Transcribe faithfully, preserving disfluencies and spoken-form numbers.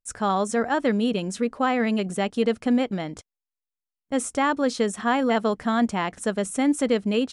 calls or other meetings requiring executive commitment. Establishes high-level contacts of a sensitive nature.